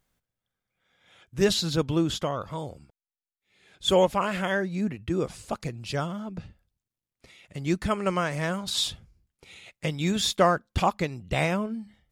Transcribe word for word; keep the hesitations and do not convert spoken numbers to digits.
This is a Blue Star home. So if I hire you to do a fucking job and you come to my house and you start talking down